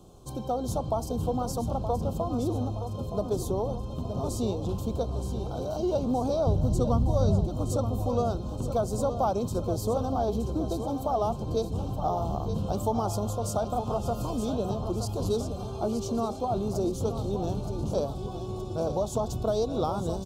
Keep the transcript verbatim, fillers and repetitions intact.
O hospital ele só passa a informação para a própria família, né, da pessoa. Então assim, a gente fica, aí, aí morreu, aconteceu alguma coisa, o que aconteceu com fulano? Porque às vezes é o parente da pessoa, né, mas a gente não tem como falar, porque a, a informação só sai para a própria família, né? Por isso que às vezes a gente não atualiza isso aqui, né? É, é boa sorte para ele lá, né?